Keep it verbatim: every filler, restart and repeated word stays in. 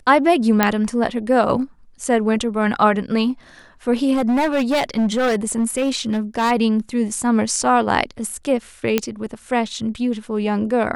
"I beg you, madam, to let her go," said Winterbourne ardently, for he had never yet enjoyed the sensation of guiding through the summer starlight a skiff freighted with a fresh and beautiful young girl.